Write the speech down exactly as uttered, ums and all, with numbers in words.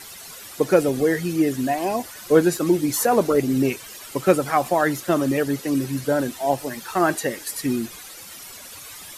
because of where he is now? Or is this a movie celebrating Nick because of how far he's come and everything that he's done and offering context to